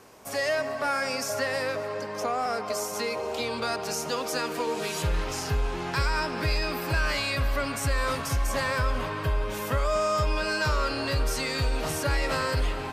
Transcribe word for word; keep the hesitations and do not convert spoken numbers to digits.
Step by step, the clock is ticking, but there's no time for regrets. I've been flying from town to town, from London to Taiwan.